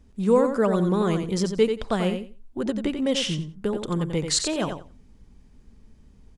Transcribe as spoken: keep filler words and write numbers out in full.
Your Girl and Mine is a big play with a big mission built on a big scale.